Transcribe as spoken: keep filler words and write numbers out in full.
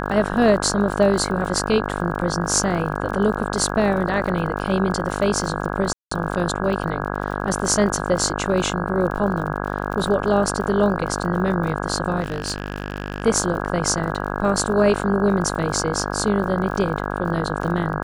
I have heard some of those who have escaped from the prison say that the look of despair and agony that came into the faces of the prisoners on first awakening, as the sense of their situation grew upon them, was what lasted the longest in the memory of the survivors. This look, they said, passed away from the women's faces sooner than it did from those of the men.